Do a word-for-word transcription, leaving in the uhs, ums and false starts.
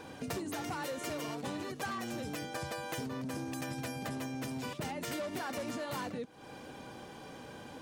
Desapareceu a humanidade. Pede outra vez gelada.